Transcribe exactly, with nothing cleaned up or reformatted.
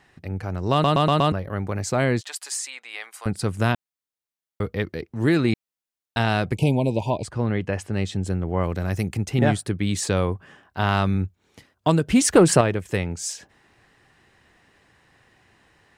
in kind of London, later in Buenos Aires, just to see the influence of that. It, it really uh, became one of the hottest culinary destinations in the world, and I think continues yeah. to be so. Um, on the Pisco side of things,